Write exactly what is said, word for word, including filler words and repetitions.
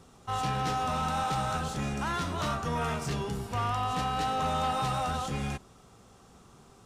I'm not going so far.